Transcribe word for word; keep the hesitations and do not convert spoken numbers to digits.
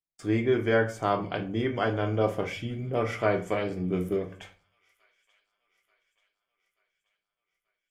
Regelwerks haben ein Nebeneinander verschiedener Schreibweisen bewirkt.